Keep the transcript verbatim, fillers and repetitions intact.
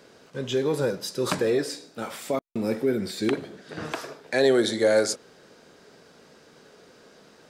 It jiggles and it still stays. Not fucking liquid and soup. Anyways, you guys.